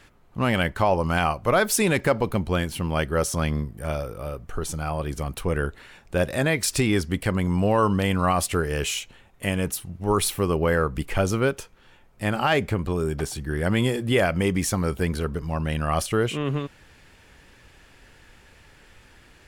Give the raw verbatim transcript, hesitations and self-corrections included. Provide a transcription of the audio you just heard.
I'm not going to call them out, but I've seen a couple complaints from like wrestling uh, uh, personalities on Twitter that N X T is becoming more main roster-ish, and it's worse for the wear because of it. And I completely disagree. I mean, it, yeah, maybe some of the things are a bit more main roster-ish. Mm-hmm.